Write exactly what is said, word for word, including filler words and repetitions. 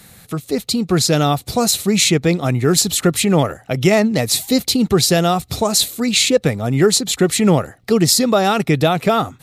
for fifteen percent off plus free shipping on your subscription order. Again, that's fifteen percent off plus free shipping on your subscription order. Go to Cymbiotika dot com.